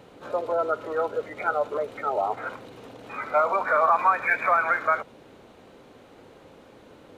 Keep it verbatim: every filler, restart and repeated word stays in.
Somewhere on the field, if you cannot blink, go off. Uh, Wilco, I might just try and route back.